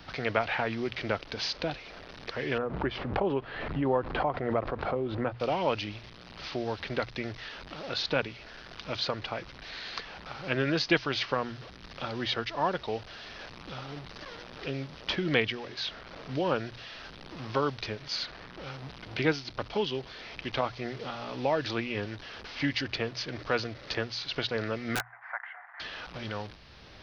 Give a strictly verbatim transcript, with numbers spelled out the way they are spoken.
talking about how you would conduct a study. Right? In a research proposal, you are talking about a proposed methodology for conducting a study of some type. Uh, and then this differs from a research article uh, in two major ways. One, verb tense. Um, because it's a proposal, you're talking uh, largely in future tense and present tense, especially in the method section. Uh, you know,